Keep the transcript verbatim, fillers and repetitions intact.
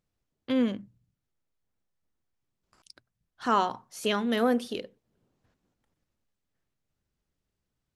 嗯，好，行，没问题。